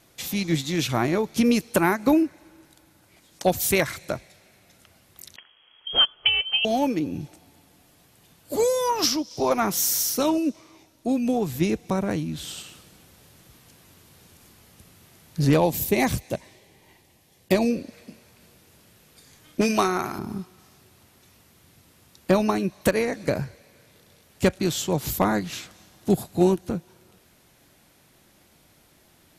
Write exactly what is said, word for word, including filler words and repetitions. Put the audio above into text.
filhos de Israel que me tragam oferta. Homem cujo coração o mover para isso. Quer dizer, a oferta é um, uma, é uma entrega que a pessoa faz por conta